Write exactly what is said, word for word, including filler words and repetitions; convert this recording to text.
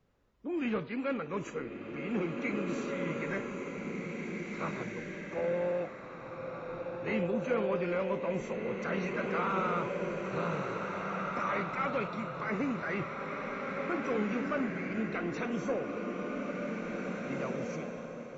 咁你又點解能夠隨便去京師嘅呢？啊，六哥，你唔好將我哋兩個當傻仔先得噶。啊，大家都係結拜兄弟，乜仲要分遠近親疏？你有說